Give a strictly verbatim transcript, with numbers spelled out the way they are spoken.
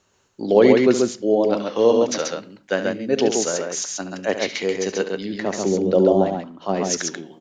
Lloyd was born at Homerton, then in Middlesex, and educated at Newcastle-under-Lyme High School.